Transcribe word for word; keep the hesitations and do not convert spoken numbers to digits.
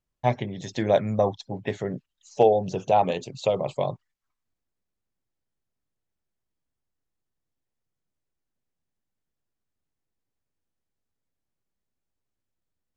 how can you just do like multiple different forms of damage? It was so much fun.